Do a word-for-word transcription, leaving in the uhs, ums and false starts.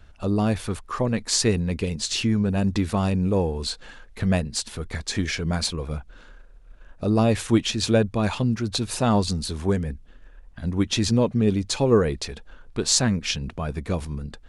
a life of chronic sin against human and divine laws, commenced for Katusha Maslova, a life which is led by hundreds of thousands of women, and which is not merely tolerated but sanctioned by the government,